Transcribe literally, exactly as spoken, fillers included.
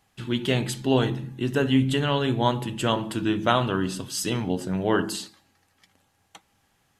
we can exploit is that you generally want to jump to the boundaries of symbols and words.